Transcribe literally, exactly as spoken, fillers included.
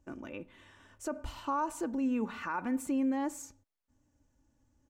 recently. So possibly you haven't seen this.